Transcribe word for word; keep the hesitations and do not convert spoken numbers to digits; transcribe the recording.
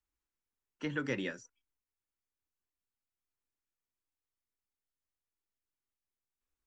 ¿Qué es lo que harías?